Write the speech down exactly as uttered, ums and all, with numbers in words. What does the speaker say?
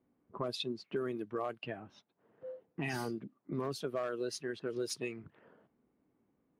questions during the broadcast. And most of our listeners are listening